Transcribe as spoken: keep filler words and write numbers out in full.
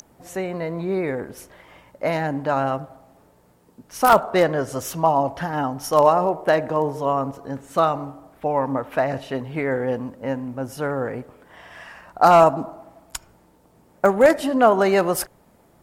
seen in years. And uh, South Bend is a small town, so I hope that goes on in some form or fashion here in, in Missouri. Um, originally, it was